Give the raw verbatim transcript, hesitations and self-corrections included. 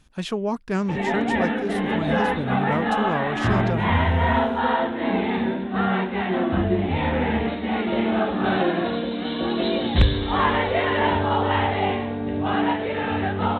I shall walk down to church like this with my husband in about two hours, shan't I? What a beautiful wedding! What a beautiful